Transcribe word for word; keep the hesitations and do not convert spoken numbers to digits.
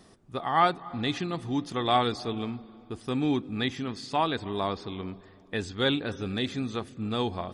The Ad nation of Hud sallallahu alaihi wasallam, the Thamud nation of Salih sallallahu alaihi wasallam, as well as the nations of Noah,